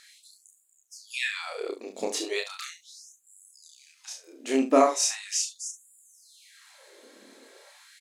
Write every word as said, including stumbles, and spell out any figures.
et euh, ont continué d'autres. D'une part, c'est